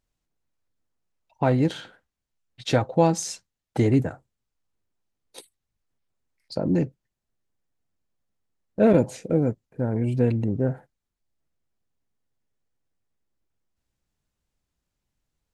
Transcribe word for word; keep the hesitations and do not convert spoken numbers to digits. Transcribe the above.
Hayır. Jaguars. Derrida. Sen de. Evet, evet. Yani yüzde elli de.